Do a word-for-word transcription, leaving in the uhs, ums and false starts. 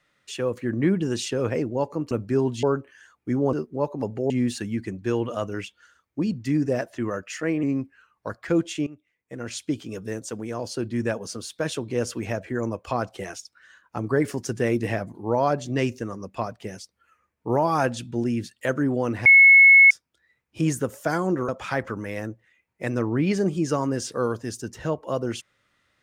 show. If you're new to the show, hey, welcome to Build Your. We want to welcome aboard you so you can build others. We do that through our training, our coaching, and our speaking events. And we also do that with some special guests we have here on the podcast. I'm grateful today to have Raj Nathan on the podcast. Raj believes everyone has. He's the founder of Hyperman. And the reason he's on this earth is to help others